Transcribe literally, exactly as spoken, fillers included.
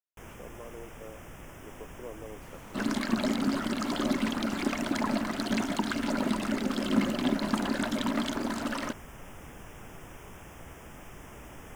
ان شاء الله انا وانت متوكلين على الله ونسافر.